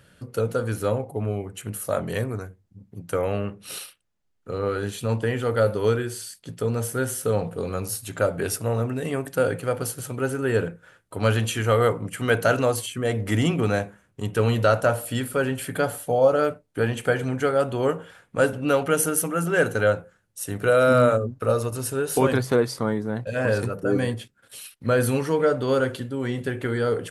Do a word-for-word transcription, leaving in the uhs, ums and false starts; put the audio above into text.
tanta visão como o time do Flamengo, né? Então, ah, a gente não tem jogadores que estão na seleção, pelo menos de cabeça, eu não lembro nenhum que, tá, que vai para a seleção brasileira. Como a gente joga, tipo, metade do nosso time é gringo, né? Então, em data FIFA, a gente fica fora, a gente perde muito jogador, mas não para a seleção brasileira, tá ligado? Sim para Uhum. para as outras seleções. Outras seleções, né? Com É, certeza. exatamente. Mas um jogador aqui do Inter que eu ia,